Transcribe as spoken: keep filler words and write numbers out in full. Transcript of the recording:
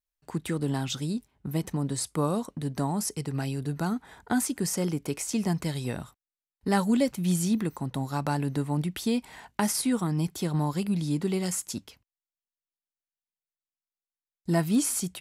couture de lingerie, vêtements de sport, de danse et de maillots de bain, ainsi que celle des textiles d'intérieur. La roulette visible quand on rabat le devant du pied assure un étirement régulier de l'élastique. La vis située